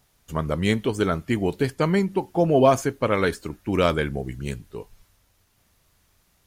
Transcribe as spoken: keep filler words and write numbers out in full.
los mandamientos del Antiguo Testamento como base para la estructura del movimiento.